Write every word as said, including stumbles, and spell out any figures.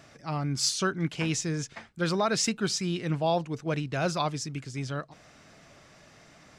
on certain cases. There's a lot of secrecy involved with what he does, obviously, because these are